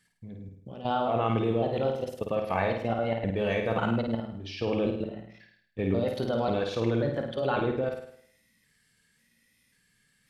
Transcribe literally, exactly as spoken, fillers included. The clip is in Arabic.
مم. انا وانا اعمل ايه أنا بقى؟ دلوقتي في طيب في حياتي يعني بعيدا عن عملنا الشغل ال- اللي وقفت ده انا مرة. الشغل اللي انت بتقول عليه ده